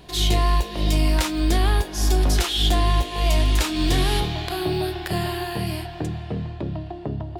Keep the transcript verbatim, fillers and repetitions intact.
Печали он нас утешает, он нам помогает.